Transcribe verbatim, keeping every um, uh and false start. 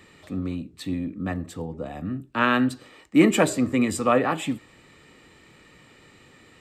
me to mentor them. And the interesting thing is that I actually